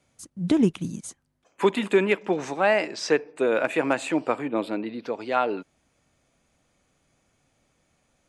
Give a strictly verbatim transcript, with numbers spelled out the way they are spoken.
de l'Église. Faut-il tenir pour vrai cette affirmation parue dans un éditorial